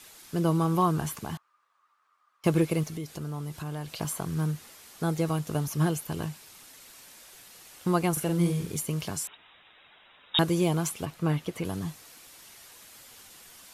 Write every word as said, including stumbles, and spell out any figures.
med de man var mest med. Jag brukar inte byta med någon i parallellklassen, men Nadja var inte vem som helst heller. Hon var ganska ny i sin klass. Jag hade genast lagt märke till henne.